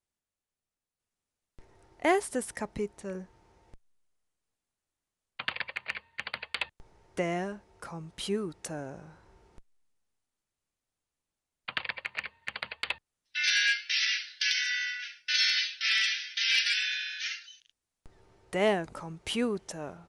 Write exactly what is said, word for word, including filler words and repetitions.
Erstes Kapitel: Der Computer. Der Computer.